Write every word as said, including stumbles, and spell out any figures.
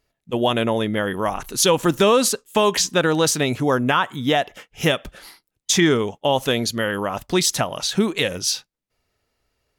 the one and only Mary Roth. So for those folks that are listening who are not yet hip to all things Mary Roth, please tell us, who is